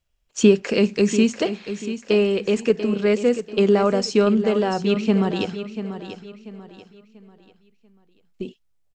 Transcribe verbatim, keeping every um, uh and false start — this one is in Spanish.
si ex- ex- existe, eh, es que tú reces eh, la oración de la Virgen María. Sí.